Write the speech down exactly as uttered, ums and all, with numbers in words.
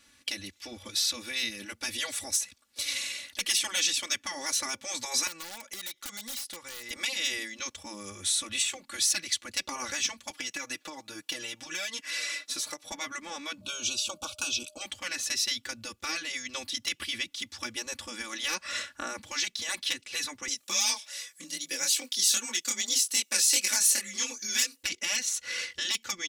qu'elle est pour sauver le pavillon français. La question de la gestion des ports aura sa réponse dans un an et les communistes auraient aimé une autre solution que celle exploitée par la région propriétaire des ports de Calais et Boulogne. Ce sera probablement un mode de gestion partagé entre la C C I Côte d'Opale et une entité privée qui pourrait bien être Veolia. Un projet qui inquiète les employés de port. Une délibération qui, selon les communistes, est passée grâce à l'union U M P S. Les communistes